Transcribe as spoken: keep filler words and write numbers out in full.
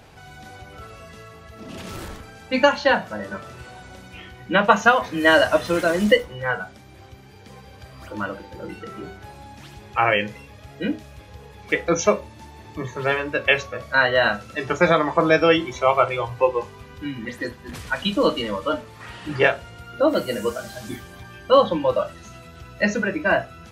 Picas ya. Vale, no. No ha pasado nada, absolutamente nada. Qué malo que se lo dice, tío. A ver. ¿Mm? Que uso instantáneamente este. Ah, ya. Entonces a lo mejor le doy y se va para arriba un poco. Mm, es que aquí todo tiene botones. Ya. Todo tiene botones aquí. Todos son botones. Es súper eficaz.